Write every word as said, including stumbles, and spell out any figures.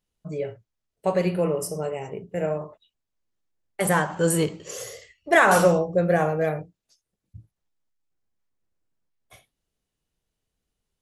Oddio, un po' pericoloso magari, però... Esatto, sì. Brava comunque, brava, brava.